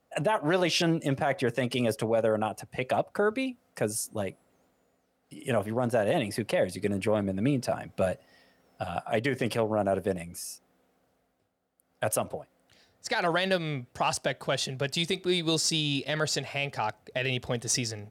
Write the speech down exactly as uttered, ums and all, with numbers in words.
that really shouldn't impact your thinking as to whether or not to pick up Kirby, because, like, you know, if he runs out of innings, who cares? You can enjoy him in the meantime. But uh, I do think he'll run out of innings at some point. It's got a random prospect question, but do you think we will see Emerson Hancock at any point this season?